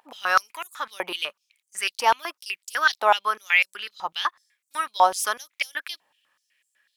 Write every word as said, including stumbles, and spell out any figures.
ভয়ংকৰ খবৰ দিলে। যেতিয়া মই কেতিয়াও আঁতৰাব নোৱাৰে বুলি ভবা মোৰ বছজনক তেওঁলোকে